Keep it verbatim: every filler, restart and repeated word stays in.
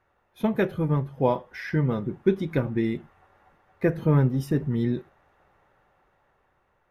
cent quatre-vingt-trois chemin de Petit Carbet, quatre-vingt-dix-sept mille